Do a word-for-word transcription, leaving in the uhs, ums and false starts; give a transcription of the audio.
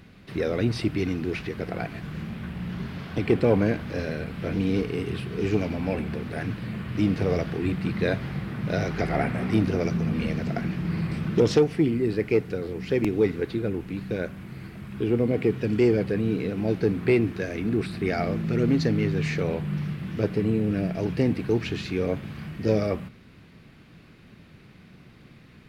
de la incipient indústria catalana. Aquest home, eh, per mi, és, és un home molt important dintre de la política eh, catalana, dintre de l'economia catalana. I el seu fill és aquest, Eusebi Güell Bacigalupi, que és un home que també va tenir molta empenta industrial, però a més a més d'això va tenir una autèntica obsessió de